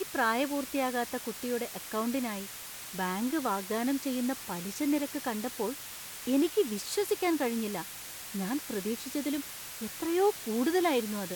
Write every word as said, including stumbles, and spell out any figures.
ഈ പ്രായപൂർത്തിയാകാത്ത കുട്ടിയുടെ അക്കൗണ്ടിനായി ബാങ്ക് വാഗ്ദാനം ചെയ്യുന്ന പലിശ നിരക്ക് കണ്ടപ്പോൾ എനിക്ക് വിശ്വസിക്കാൻ കഴിഞ്ഞില്ല. ഞാൻ പ്രതീക്ഷിച്ചതിലും എത്രയോ കൂടുതലായിരുന്നു അത്.